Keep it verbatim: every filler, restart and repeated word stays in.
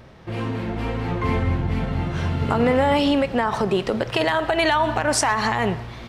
Ma'am, nananahimik na ako dito. Ba't kailangan pa nila akong parusahan?